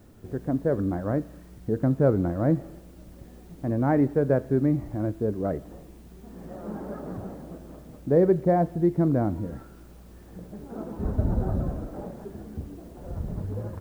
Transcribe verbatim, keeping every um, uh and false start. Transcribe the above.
Here comes heaven tonight, right? Here comes heaven tonight, right? And tonight he said that to me, and I said, right. David Cassidy, come down here.